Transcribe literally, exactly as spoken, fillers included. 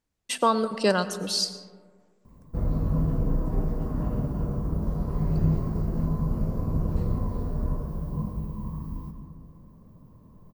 Düşmanlık yaratmış.